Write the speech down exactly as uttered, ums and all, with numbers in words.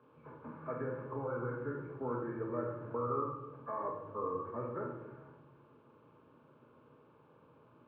against Corey Richards for the alleged murder of her husband.